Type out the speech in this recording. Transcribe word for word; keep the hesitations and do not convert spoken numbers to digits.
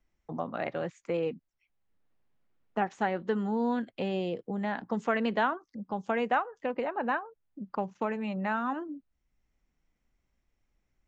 Vamos a ver, este, Dark Side of the Moon, eh, una, Comforting Me Down, Comforting Me Down, creo que llama Down, Comforting Me Down,